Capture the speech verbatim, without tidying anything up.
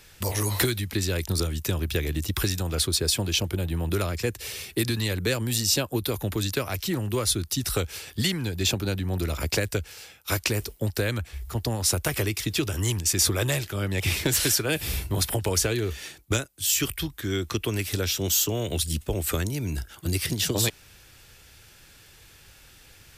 Bonjour. Que du plaisir avec nos invités, Henri-Pierre Galetti, président de l'association des championnats du monde de la raclette, et Denis Albert, musicien, auteur, compositeur, à qui l'on doit ce titre, l'hymne des championnats du monde de la raclette. Raclette, on t'aime. Quand on s'attaque à l'écriture d'un hymne, c'est solennel quand même, il y a quelque chose de solennel, mais on se prend pas au sérieux. Ben, surtout que quand on écrit la chanson, on se dit pas on fait un hymne, on écrit une chanson.